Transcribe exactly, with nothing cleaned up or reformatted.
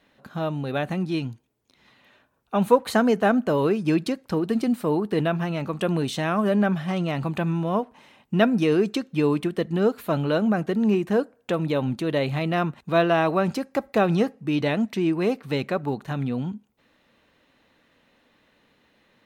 hôm mười ba tháng Giêng. Ông Phúc, sáu mươi tám tuổi, giữ chức Thủ tướng Chính phủ từ năm hai không một sáu đến năm hai không hai mốt, nắm giữ chức vụ Chủ tịch nước phần lớn mang tính nghi thức trong vòng chưa đầy hai năm và là quan chức cấp cao nhất bị đảng truy quét về cáo buộc tham nhũng.